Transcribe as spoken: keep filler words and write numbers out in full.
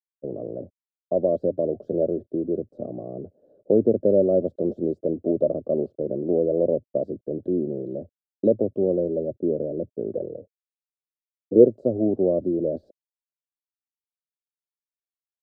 reunalle, avaa sepaluksen ja ryhtyy virtsaamaan. Hoipertelee laivaston sinisten puutarhakalusteiden luo ja lorottaa sitten tyynyille, lepotuoleille ja pyöreälle pöydälle. Virtsa huuruaa viileässä